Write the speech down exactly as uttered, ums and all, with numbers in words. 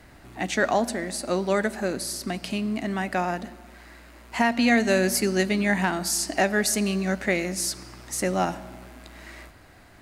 At your altars, O Lord of hosts, my King and my God. Happy are those who live in your house, ever singing your praise. Selah.